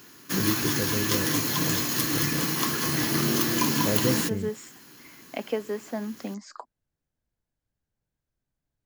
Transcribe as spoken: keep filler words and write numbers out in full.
Pode assim. É que às vezes você não tem escolha.